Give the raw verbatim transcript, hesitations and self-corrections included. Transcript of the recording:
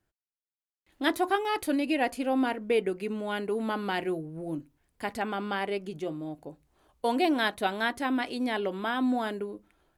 Ng'ato ka ng'ato nigi ratiro mar bedo gi mwandu ma mare owuon kata ma mare gi jomoko. Onge ng'ato ang'ata ma inyalo ma mwandu